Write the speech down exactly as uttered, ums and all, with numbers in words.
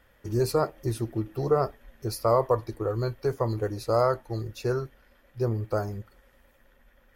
Belleza y su cultura estaba particularmente familiarizada con Michel de Montaigne.